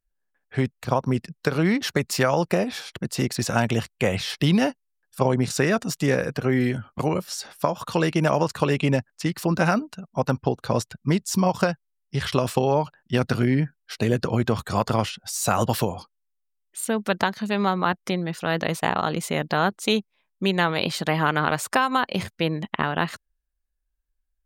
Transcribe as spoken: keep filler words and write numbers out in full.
Heute gerade mit drei Spezialgästen, beziehungsweise eigentlich Gästinnen. Ich freue mich sehr, dass die drei Berufsfachkolleginnen, Arbeitskolleginnen Zeit gefunden haben, an dem Podcast mitzumachen. Ich schlage vor, ihr drei stellt euch doch gerade rasch selber vor. Super, danke vielmals Martin. Wir freuen uns auch alle sehr, da zu sein. Mein Name ist Rehana Haraskama. Ich bin auch recht